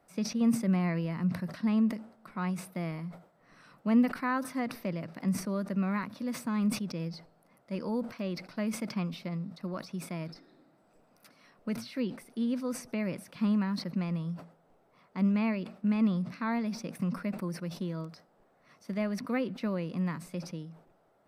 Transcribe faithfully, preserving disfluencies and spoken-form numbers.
city in Samaria, and proclaimed the Christ there. When the crowds heard Philip and saw the miraculous signs he did, they all paid close attention to what he said. With shrieks, evil spirits came out of many, and many, many paralytics and cripples were healed. So there was great joy in that city.